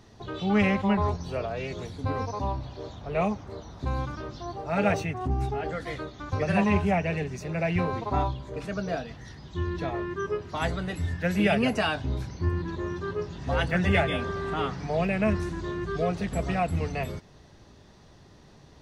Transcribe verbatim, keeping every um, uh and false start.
तू एक मिनट रुक जरा, एक मिनट रुक। हेलो, हाँ राशिद। हाँ छोटे, बंदा लेके आ जा जल्दी से, लड़ाई हो गई। हाँ कितने बंदे आ रहे? चार पांच बंदे जल्दी आ जा। चार पांच जल्दी आ जा। हाँ मॉल है ना, मॉल से कभी हाथ मुड़ना है।